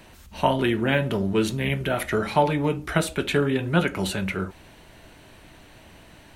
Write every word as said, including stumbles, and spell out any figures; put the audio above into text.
Holly Randall was named after Hollywood Presbyterian Medical Center.